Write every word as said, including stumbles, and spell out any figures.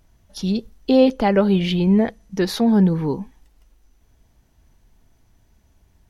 qui est à l'origine de son renouveau.